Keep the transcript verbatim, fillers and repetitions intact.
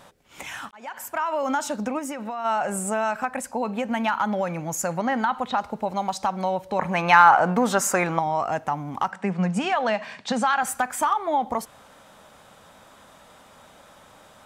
А як справи у наших друзів з хакерського об'єднання Anonymous? Вони на початку повномасштабного вторгнення дуже сильно там активно діяли. Чи зараз так само? Просто